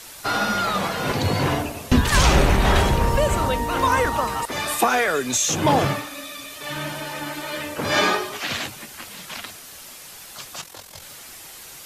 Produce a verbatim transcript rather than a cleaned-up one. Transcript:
Fizzling fireballs! Fire and smoke!